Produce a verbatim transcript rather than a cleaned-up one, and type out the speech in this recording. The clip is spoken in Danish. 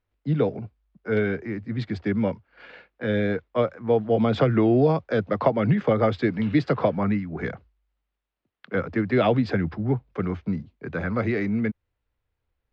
i loven, øh, det vi skal stemme om. Øh, og hvor, hvor man så lover, at der kommer en ny folkeafstemning, hvis der kommer en E U her. Øh, det, det afviser han jo pure fornuften i, da han var herinde, men